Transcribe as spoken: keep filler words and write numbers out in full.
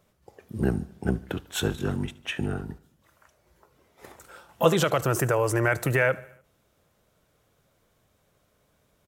Nem, nem tudsz ezzel mit csinálni. Az is akartam ezt idehozni, mert ugye